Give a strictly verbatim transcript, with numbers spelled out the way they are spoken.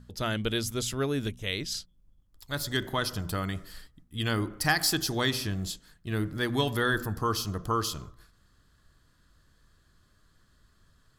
time, but is this really the case? That's a good question, Tony. You know, tax situations, you know, they will vary from person to person.